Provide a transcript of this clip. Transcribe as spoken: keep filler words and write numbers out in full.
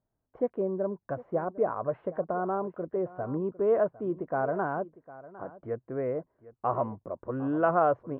मुख्यकेन्द्रं कस्यापि आवश्यकतानां कृते समीपे अस्ति इति कारणात् अद्यत्वे अहं प्रफुल्लः अस्मि।